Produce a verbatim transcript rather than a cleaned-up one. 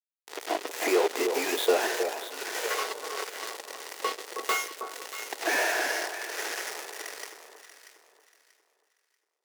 field did use a